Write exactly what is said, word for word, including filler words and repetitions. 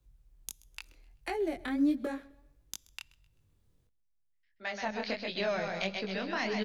Ele anyigba. Mas sabe o que é pior? É que o meu marido